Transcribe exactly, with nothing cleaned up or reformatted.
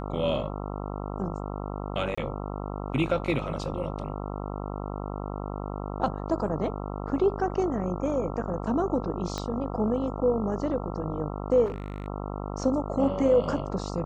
は、うん、あれよ、振りかける話はどうなったの？あ、だからね、振りかけないで、だから卵と一緒に小麦粉を混ぜることによって、その工程をカットしてる。